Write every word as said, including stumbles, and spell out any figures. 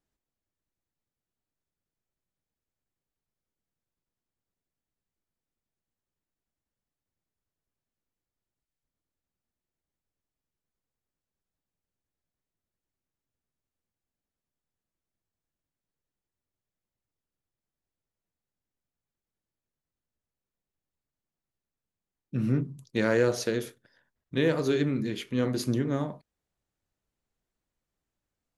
Mhm. Ja, ja, safe. Nee, also eben, ich bin ja ein bisschen jünger.